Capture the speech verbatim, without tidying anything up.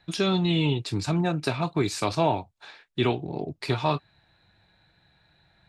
꾸준히 지금 삼 년째 하고 있어서 이렇게 하